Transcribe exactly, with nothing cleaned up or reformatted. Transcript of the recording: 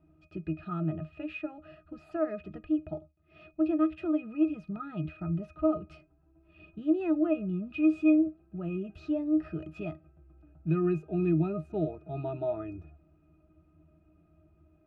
to become an official who served the people. We can actually read his mind from this quote. 一念为民之心，为天可见. There is only one thought on my mind.